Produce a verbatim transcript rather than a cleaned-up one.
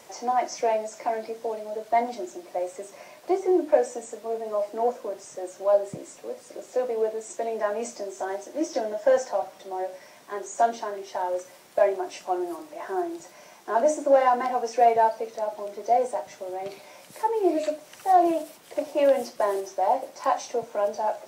Tonight's rain is currently falling with a vengeance in places. It is in the process of moving off northwards as well as eastwards. It will still be with us, spilling down eastern sides, at least during the first half of tomorrow, and sunshine and showers very much following on behind. Now, this is the way our Met Office radar picked up on today's actual rain. Coming in as a fairly coherent band there, attached to a front out